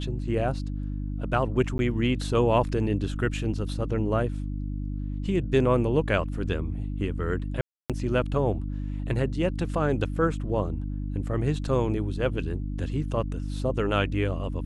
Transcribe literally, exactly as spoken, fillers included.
reflections, he asked, about which we read so often in descriptions of Southern life? He had been on the lookout for them, he averred, ever since he left home, and had yet to find the first one, and from his tone it was evident that he thought the Southern idea of a